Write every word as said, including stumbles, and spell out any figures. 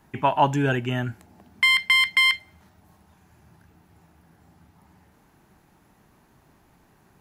I'll do that again.